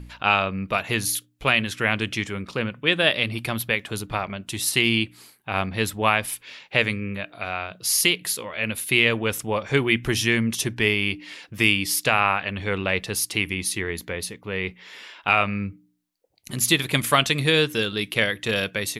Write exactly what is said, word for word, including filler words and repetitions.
um, but his plane is grounded due to inclement weather, and he comes back to his apartment to see um, his wife having uh, sex or an affair with what who we presumed to be the star in her latest T V series, basically. Um, Instead of confronting her, the lead character basically